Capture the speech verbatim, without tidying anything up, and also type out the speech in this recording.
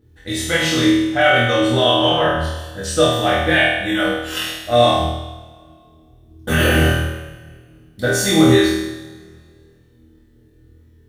especially having those long arms and stuff like that, you know. Um, let's see what his